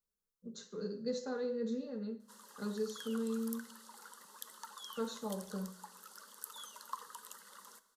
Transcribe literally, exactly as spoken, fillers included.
Tipo, gastar a energia, né? Às vezes também faz falta.